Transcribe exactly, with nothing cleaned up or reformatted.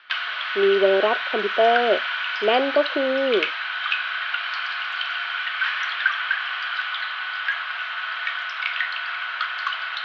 มีไวรัสคอมพิวเตอร์นั่นก็คือ